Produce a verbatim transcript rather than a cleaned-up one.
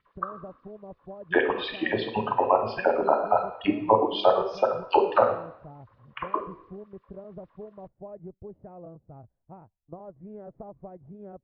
Temos que descontrolar as caras aqui, bagunçar a sala total. Bebe, fume, transa, fuma, fode, puxa a lança. Ah, novinha, safadinha,